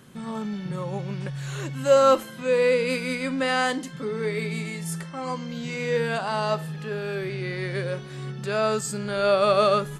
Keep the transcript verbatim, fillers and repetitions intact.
unknown. The fame and praise come year after year. Does nothing